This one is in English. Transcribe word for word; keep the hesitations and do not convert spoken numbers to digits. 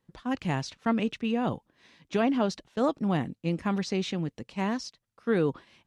podcast from H B O. Join host Philip Nguyen in conversation with the cast, crew,